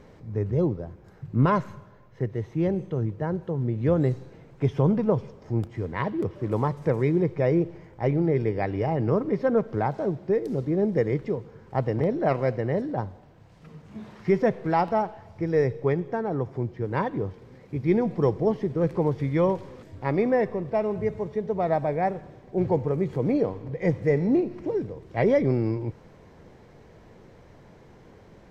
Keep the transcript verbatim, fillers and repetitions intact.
de deuda, más setecientos y tantos millones que son de los funcionarios, y lo más terrible es que ahí hay una ilegalidad enorme. Esa no es plata de ustedes, no tienen derecho a tenerla, a retenerla. Si esa es plata que le descuentan a los funcionarios y tiene un propósito, es como si yo, a mí me descontaron diez por ciento para pagar un compromiso mío, es de mi sueldo. Ahí hay un...